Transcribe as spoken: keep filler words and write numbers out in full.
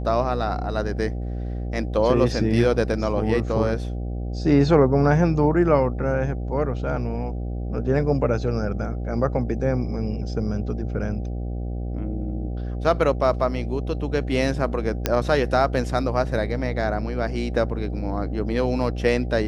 adaptados a la, a la T T, en todos sí, los sí, sentidos de tecnología full, y todo full. Eso. Sí, solo que una es enduro y la otra es sport, o sea, no, no tienen comparación, de verdad. Ambas compiten en, en segmentos diferentes. Mm. O sea, pero para pa mi gusto, ¿tú qué piensas? Porque, o sea, yo estaba pensando, ¿será que me quedará muy bajita? Porque como yo mido uno ochenta y